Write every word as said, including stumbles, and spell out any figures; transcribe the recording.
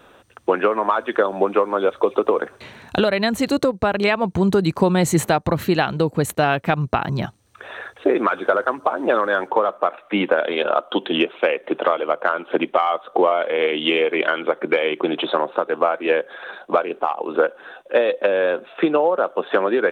Buongiorno Magica e un buongiorno agli ascoltatori. Allora, innanzitutto parliamo appunto di come si sta profilando questa campagna. Sì, Magica, la campagna non è ancora partita a tutti gli effetti tra le vacanze di Pasqua e ieri Anzac Day, quindi ci sono state varie, varie pause e eh, finora possiamo dire